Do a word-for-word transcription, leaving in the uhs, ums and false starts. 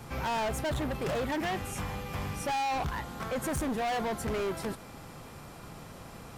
uh, especially with the eight hundreds. So it's just enjoyable to me to